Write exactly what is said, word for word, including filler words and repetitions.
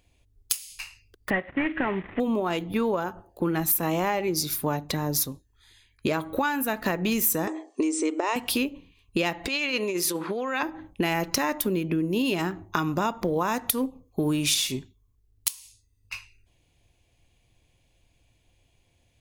Katika mfumo wa jua kuna sayari zifuatazo. Ya kwanza kabisa ni Zebaki, ya pili ni Zuhura na ya tatu ni Dunia ambapo watu huishi.